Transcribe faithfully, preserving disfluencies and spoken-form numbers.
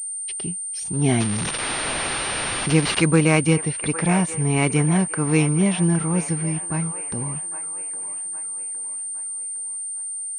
с няней. Девочки были одеты в прекрасные, одинаковые, нежно-розовые пальто.